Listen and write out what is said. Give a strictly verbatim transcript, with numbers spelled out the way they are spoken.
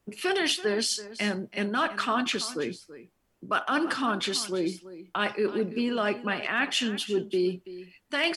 finish this and, and not consciously, but unconsciously, I, it would be like my actions would be, thanks